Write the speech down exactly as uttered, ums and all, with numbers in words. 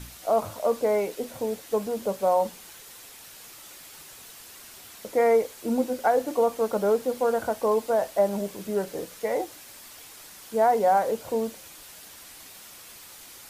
Ach, oké, is goed. Dat doe ik toch wel. Oké, okay, je moet dus uitzoeken wat voor cadeautje je voor haar gaat kopen en hoeveel duur het is, oké? Okay? Ja, ja, is goed.